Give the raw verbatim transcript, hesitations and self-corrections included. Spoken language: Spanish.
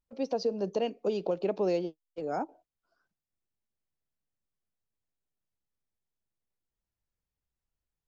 propia estación de tren. Oye, cualquiera podía llegar.